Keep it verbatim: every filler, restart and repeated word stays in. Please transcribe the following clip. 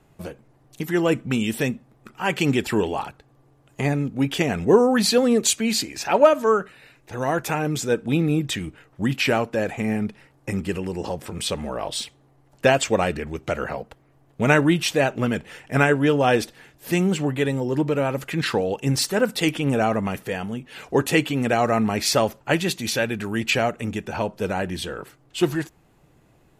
it. If you're like me, you think, I can get through a lot. And we can. We're a resilient species. However, there are times that we need to reach out that hand and get a little help from somewhere else. That's what I did with BetterHelp. When I reached that limit and I realized things were getting a little bit out of control, instead of taking it out on my family or taking it out on myself, I just decided to reach out and get the help that I deserve. So if you're